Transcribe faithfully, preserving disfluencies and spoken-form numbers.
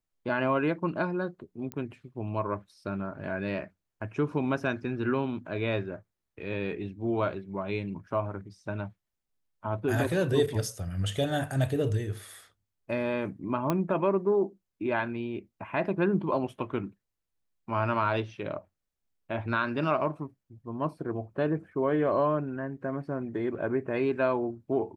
يعني وليكن أهلك ممكن تشوفهم مرة في السنة يعني، هتشوفهم مثلا تنزل لهم أجازة، آه، أسبوع أسبوعين شهر في السنة انا هتقدر كده ضيف يا تشوفهم. اسطى، المشكله انا انا كده ضيف. آه، ما هو أنت برضو يعني حياتك لازم تبقى مستقل. ما أنا معلش، احنا عندنا العرف في مصر مختلف شوية، اه ان انت مثلا بيبقى بيت عيلة